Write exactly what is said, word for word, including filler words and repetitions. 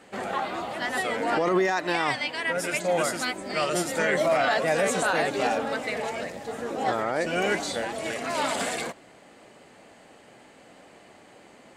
What are we at now? Yeah, they got up this is, no, this is thirty-five. Yeah, this is thirty-five. What they look like. All right. Six.